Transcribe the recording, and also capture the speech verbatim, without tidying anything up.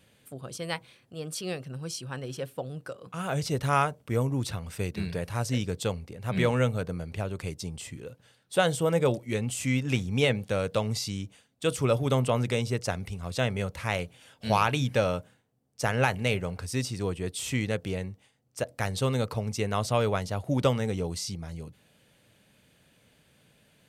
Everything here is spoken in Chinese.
符合现在年轻人可能会喜欢的一些风格啊，而且它不用入场费，对不对？嗯、它是一个重点，它不用任何的门票就可以进去了。嗯、虽然说那个园区里面的东西，就除了互动装置跟一些展品，好像也没有太华丽的展览内容，嗯、可是其实我觉得去那边感受那个空间，然后稍微玩一下互动那个游戏，蛮有。